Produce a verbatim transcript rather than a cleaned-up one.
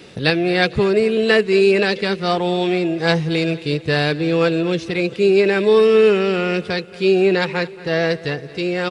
لم يكن الذين كفروا من أهل الكتاب والمشركين منفكين حتى تأتي